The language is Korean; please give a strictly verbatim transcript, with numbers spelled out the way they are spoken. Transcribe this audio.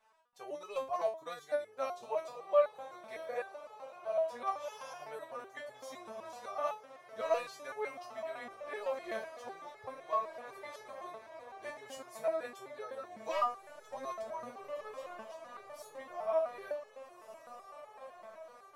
자, 오늘은 바로 그런 시간입니다. 정말 정말 가볍게 아, 제가 하면 바로 귀에 들을 수 있는 그런 시간 열한 시 내고향 준비되어 있는데요. 이게 전국 방방곡곡에 계시는 라디오 쇼트사의 청자 여러분과 전화 통화를 하는 그런 시간이 있습니다. 예.